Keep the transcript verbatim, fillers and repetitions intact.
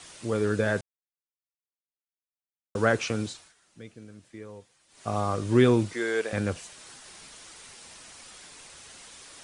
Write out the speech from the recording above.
whether that's directions, making them feel uh, real good and